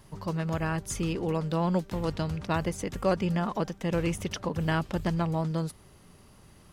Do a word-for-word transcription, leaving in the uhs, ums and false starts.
U komemoraciji u Londonu povodom dvadeset godina od terorističkog napada na londonsku